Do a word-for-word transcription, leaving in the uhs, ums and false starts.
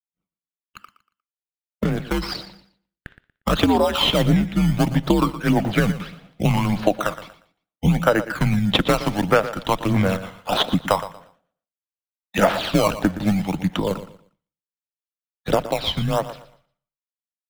Acel oraș a venit un vorbitor elocvent, unul înfocat, unul care când începea să vorbească, toată lumea asculta. Era foarte bun vorbitor. Era pasionat.